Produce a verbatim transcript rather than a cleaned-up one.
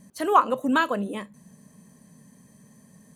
ฉันหวังกับคุณมากกว่านี้อะ